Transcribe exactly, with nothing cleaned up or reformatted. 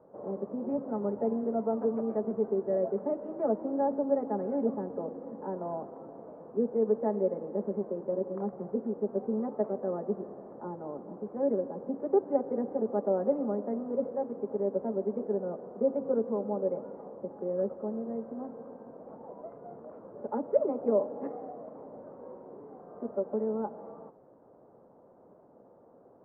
えー、と ティービーエス のモニタリングの番組に出させていただいて、最近ではシンガーソングライターのゆうりさんとあの YouTube チャンネルに出させていただきました。ぜひちょっと気になった方はぜひあの調べればいいかな。 TikTok やってらっしゃる方はレミモニタリングで調べてくれると多分出てくるの出てくると思うので、チェックよろしくお願いします。暑いね今日ちょっとこれは